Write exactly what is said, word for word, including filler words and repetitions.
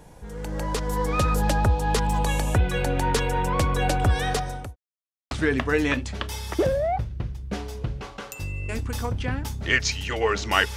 It's really brilliant. Apricot jam? It's yours, my friend.